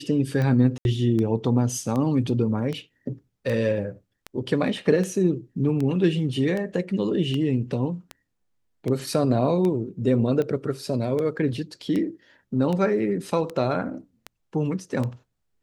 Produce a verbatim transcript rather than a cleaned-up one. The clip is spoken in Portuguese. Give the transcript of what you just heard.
existem ferramentas de automação e tudo mais. É, o que mais cresce no mundo hoje em dia é tecnologia. Então, profissional, demanda para profissional, eu acredito que não vai faltar por muito tempo.